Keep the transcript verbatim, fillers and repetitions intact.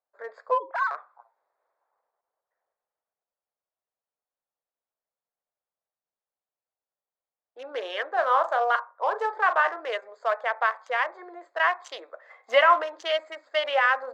Desculpa. Emenda, nossa, lá onde eu trabalho mesmo, só que a parte administrativa. Geralmente esses feriados